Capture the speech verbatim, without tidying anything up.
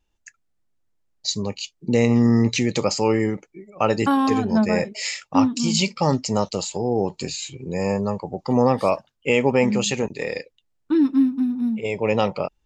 そのき連休とかそういう、あれで行ってああ、るので、長い。うん空きうん。時間ってなったらそうですね。なんか僕もなんか、英語勉強してるんで、うんうんうんうん。英語でなんか